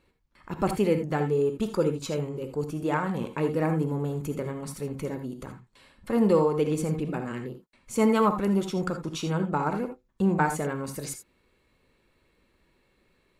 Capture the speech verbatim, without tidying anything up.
a partire dalle piccole vicende quotidiane ai grandi momenti della nostra intera vita. Prendo degli esempi banali. Se andiamo a prenderci un cappuccino al bar, in base alla nostra esperienza,